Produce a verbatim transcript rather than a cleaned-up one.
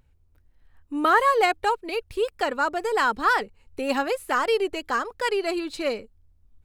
મારા લેપટોપને ઠીક કરવા બદલ આભાર. તે હવે સારી રીતે કામ કરી રહ્યું છે.